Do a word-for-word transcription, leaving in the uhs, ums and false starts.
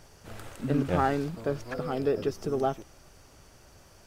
in the yeah. pine that's behind it, just to the left.